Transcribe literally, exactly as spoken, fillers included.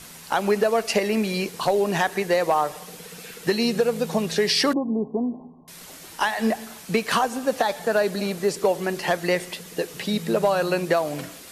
And when they were telling me how unhappy they were, the leader of the country should have listened. And because of the fact that I believe this government have left the people of Ireland down,